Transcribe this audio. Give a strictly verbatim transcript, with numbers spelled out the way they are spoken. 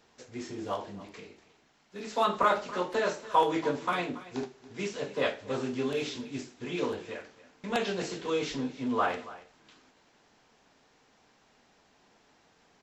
this result indicate? There is one practical test how we can find that this effect, vasodilation, is real effect. Imagine a situation in life.